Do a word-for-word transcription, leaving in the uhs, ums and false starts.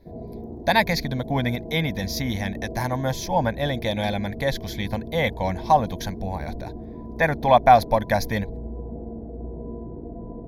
Tänään keskitymme kuitenkin eniten siihen, että hän on myös Suomen elinkeinoelämän keskusliiton E K:n hallituksen puheenjohtaja. Tervetuloa P A L S-podcastiin.